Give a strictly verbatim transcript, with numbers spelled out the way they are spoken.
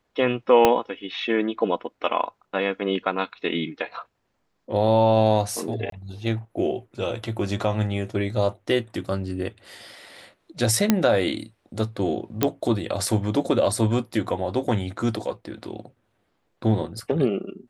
検と、あと必修にコマ取ったら、大学に行かなくていいみたいなああ、そう。感じで。結構、じゃあ結構時間にゆとりがあってっていう感じで。じゃあ仙台だと、どこで遊ぶ、どこで遊ぶっていうか、まあどこに行くとかっていうと、どうなんですかね。うん。